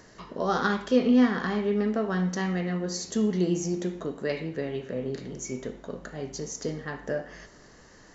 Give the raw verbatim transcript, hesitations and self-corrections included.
Oh, I can, yeah, I remember one time when I was too lazy to cook, very, very, very lazy to cook. I just didn't have the